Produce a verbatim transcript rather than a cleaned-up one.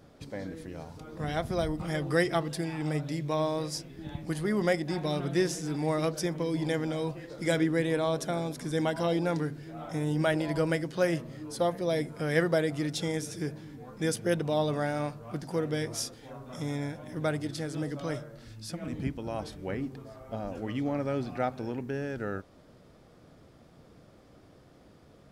Expanded for y'all. Right, I feel like we're going to have great opportunity to make deep balls, which we were making deep balls, but this is a more up-tempo. You never know. You got to be ready at all times because they might call your number, and you might need to go make a play. So I feel like uh, everybody get a chance to, they'll spread the ball around with the quarterbacks, and everybody get a chance to make a play. So many people lost weight. Uh, were you one of those that dropped a little bit, or?